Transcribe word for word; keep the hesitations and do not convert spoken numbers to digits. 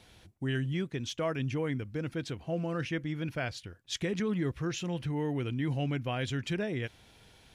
where you can start enjoying the benefits of homeownership even faster. Schedule your personal tour with a new home advisor today at